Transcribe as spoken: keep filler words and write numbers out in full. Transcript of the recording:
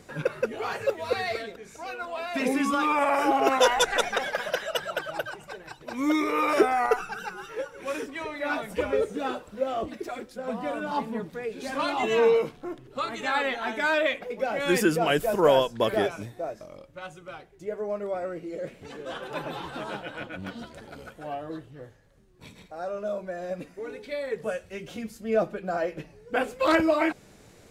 Run away! Run away! This is like. What is going on, guys? No, no. You touched no, get it off in your face. Get Hug it out. Hug it out. I got it. I got it. This is my throw up bucket. Guys, uh, pass it back. Do you ever wonder why we're here? Why are we here? I don't know, man. For the kids. But it keeps me up at night. That's my life.